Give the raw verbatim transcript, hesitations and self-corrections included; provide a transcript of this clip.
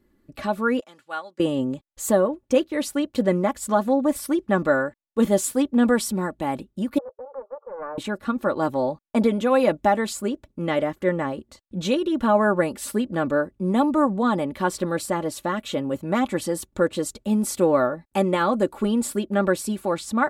recovery, and well-being. So, take your sleep to the next level with Sleep Number. With a Sleep Number smart bed, you can individualize your comfort level and enjoy a better sleep night after night. J D Power ranks Sleep Number number one in customer satisfaction with mattresses purchased in-store. And now the Queen Sleep Number C four Smart